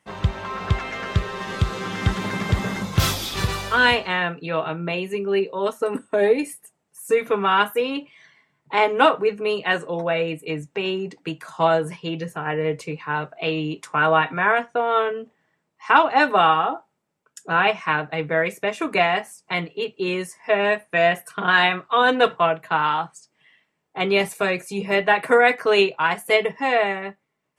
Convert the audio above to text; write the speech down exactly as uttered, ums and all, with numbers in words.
I am your amazingly awesome host, Super Marcy, and not with me as always is Bede because he decided to have a Twilight marathon. However, I have a very special guest and it is her first time on the podcast. And yes, folks, you heard that correctly. I said her.